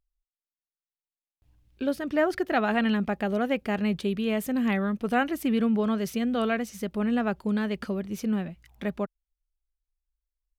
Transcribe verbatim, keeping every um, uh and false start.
Los empleados que trabajan en la empacadora de carne J B S en Hiram podrán recibir un bono de cien dólares si se ponen la vacuna de COVID diecinueve, reporta